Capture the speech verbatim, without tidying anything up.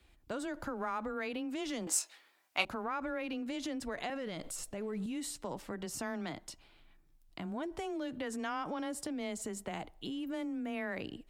Those are corroborating visions. And corroborating visions were evidence. They were useful for discernment. And one thing Luke does not want us to miss is that even Mary,